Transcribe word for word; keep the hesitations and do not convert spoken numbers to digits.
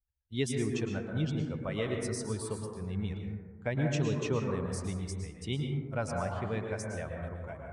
Если у чернокнижника появится свой собственный мир, конючила черная маслянистая тень, размахивая костлявыми руками.